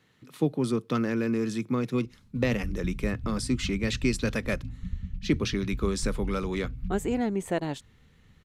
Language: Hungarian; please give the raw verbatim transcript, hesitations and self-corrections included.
Fokozottan ellenőrzik majd, hogy berendelik-e a szükséges készleteket. Sipos Ildikó összefoglalója. Az élelmiszerást